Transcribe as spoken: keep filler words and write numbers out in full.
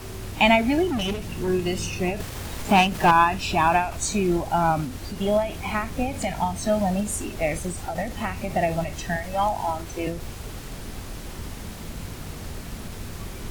And I really made it through this trip. Thank God. Shout out to um, Pedialyte packets. And also, let me see, there's this other packet that I want to turn y'all on to.